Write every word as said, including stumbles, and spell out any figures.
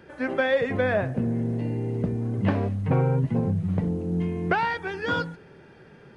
Baby, baby, you